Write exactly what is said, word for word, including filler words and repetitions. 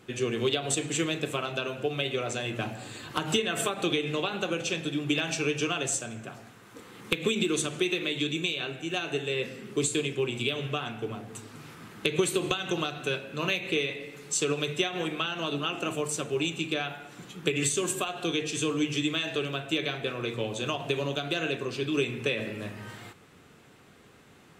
regioni, vogliamo semplicemente far andare un po' meglio la sanità, attiene al fatto che il novanta per cento di un bilancio regionale è sanità, e quindi lo sapete meglio di me, al di là delle questioni politiche, è un bancomat, e questo bancomat non è che se lo mettiamo in mano ad un'altra forza politica per il sol fatto che ci sono Luigi Di Maio e Antonio Mattia cambiano le cose, no, devono cambiare le procedure interne.